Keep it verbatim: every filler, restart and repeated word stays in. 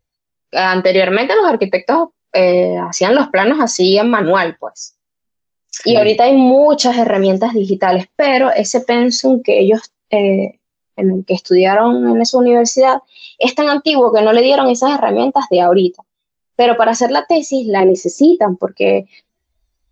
Anteriormente los arquitectos eh, hacían los planos así en manual, pues. Sí. Y ahorita hay muchas herramientas digitales, pero ese pensum que ellos, eh, en el que estudiaron en esa universidad, es tan antiguo que no le dieron esas herramientas de ahorita. Pero para hacer la tesis la necesitan, porque